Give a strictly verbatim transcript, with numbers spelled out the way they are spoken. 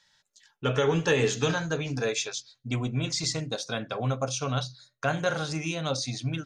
La pregunta és d'on han de vindre eixes díhuit mil sis-centes trenta-una persones que han de residir en els sis mil